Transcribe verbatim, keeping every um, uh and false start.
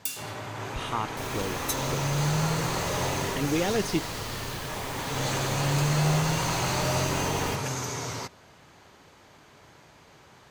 part of your life. In reality,